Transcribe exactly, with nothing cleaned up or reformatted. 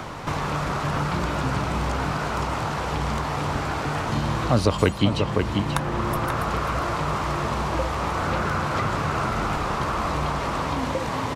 А захватить, захватить.